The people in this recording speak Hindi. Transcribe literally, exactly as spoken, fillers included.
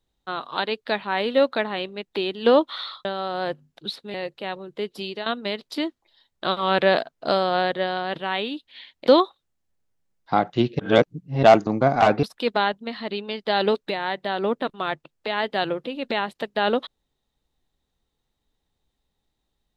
हाँ, और एक कढ़ाई लो, कढ़ाई में तेल लो। अ, उसमें क्या बोलते हैं, जीरा मिर्च और और राई दो। हाँ ठीक है, रख डाल दूंगा, आगे। उसके बाद में हरी मिर्च डालो, प्याज डालो, टमाटर, प्याज डालो, ठीक है, प्याज तक डालो।